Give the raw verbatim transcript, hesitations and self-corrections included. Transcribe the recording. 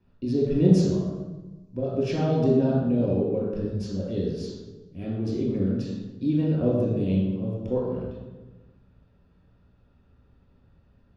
is a peninsula, but the child did not know what a peninsula is and was ignorant even of the name of Portland.